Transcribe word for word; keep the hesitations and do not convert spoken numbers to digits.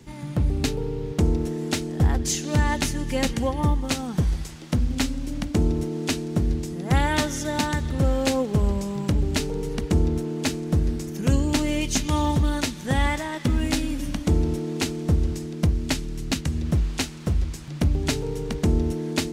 I try to get warmer as I grow old. Through each moment that I grieve,